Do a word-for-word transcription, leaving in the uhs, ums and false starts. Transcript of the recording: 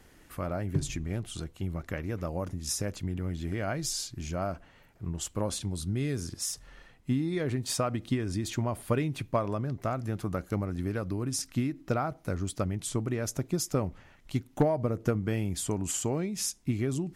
fará investimentos aqui em Vacaria da ordem de sete milhões de reais, já nos próximos meses. E a gente sabe que existe uma frente parlamentar dentro da Câmara de Vereadores que trata justamente sobre esta questão, que cobra também soluções e resultados